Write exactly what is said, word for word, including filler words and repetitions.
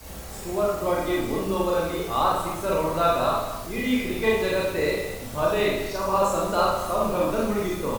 Stuart ಬ್ರಾಡ್ಗೆ ಒಂದು ಓವರಲ್ಲಿ ಆರು sixer ಹೊಡೆದಾಗ ಇಡೀ ಕ್ರಿಕೆಟ್ ಜಗತ್ತೇ ಭಲೆ ಶಬಾಸ್ ಅಂತ ಸಂಭ್ರಮದಲ್ಲಿ ಮುಳುಗಿತ್ತು.